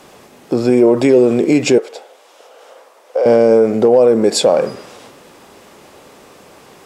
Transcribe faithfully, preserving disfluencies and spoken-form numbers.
the ordeal in Egypt and the one in Mitzrayim.